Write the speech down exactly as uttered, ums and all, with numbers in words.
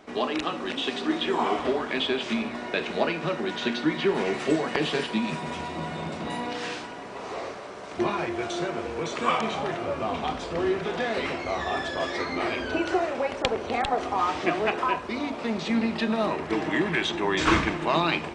one eight hundred, six three zero, four S S D. That's one eight hundred, six three zero, four S S D. Live at seven was Stephanie Sprinkler, the hot story of the day. The hot starts at nine. He's going to wait till the camera's off. So we're the things you need to know. The weirdest stories we can find.